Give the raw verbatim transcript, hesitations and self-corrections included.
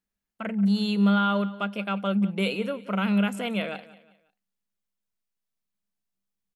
pergi melaut pakai kapal gede gitu pernah ngerasain nggak Kak?